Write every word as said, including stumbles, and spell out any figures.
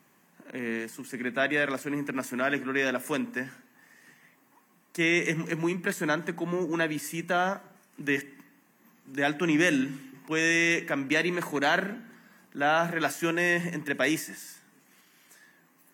eh, subsecretaria de Relaciones Internacionales, Gloria de la Fuente, que es, es muy impresionante cómo una visita de, de alto nivel puede cambiar y mejorar las relaciones entre países.